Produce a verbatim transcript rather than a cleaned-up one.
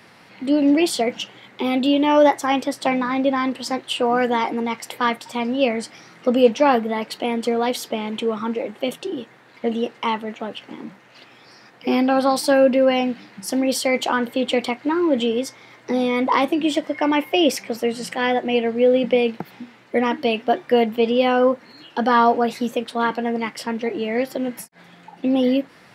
doing research. And do you know that scientists are ninety-nine percent sure that in the next five to ten years, there'll be a drug that expands your lifespan to one hundred fifty, or the average lifespan. And I was also doing some research on future technologies, and I think you should click on my face, because there's this guy that made a really big, or not big, but good video about what he thinks will happen in the next hundred years, and it's me.